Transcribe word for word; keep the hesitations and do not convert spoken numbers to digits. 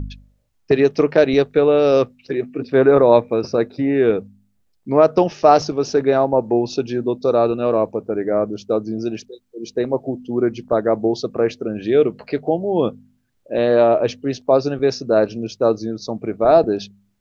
Teria, trocaria pela, teria pela Europa, só que não é tão fácil você ganhar uma bolsa de doutorado na Europa, tá ligado? Os Estados Unidos, eles têm, eles têm uma cultura de pagar bolsa para estrangeiro, porque como é, as principais universidades nos Estados Unidos são privadas,